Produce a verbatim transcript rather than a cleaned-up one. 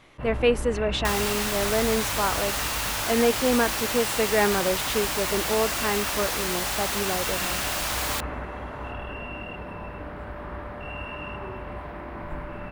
Their faces were shining, their linen spotless, and they came up to kiss their grandmother's cheek with an old-time courtliness that delighted her.